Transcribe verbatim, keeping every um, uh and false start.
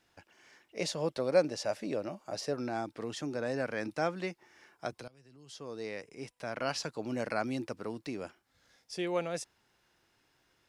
Eso es otro gran desafío, ¿no? Hacer una producción ganadera rentable a través del uso de esta raza como una herramienta productiva. Sí, bueno, es...